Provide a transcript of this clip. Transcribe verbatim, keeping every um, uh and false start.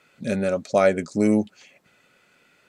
and then apply the glue.